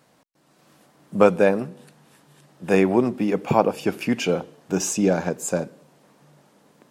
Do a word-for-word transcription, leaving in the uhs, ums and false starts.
But then, they wouldn't be a part of your future, the seer had said.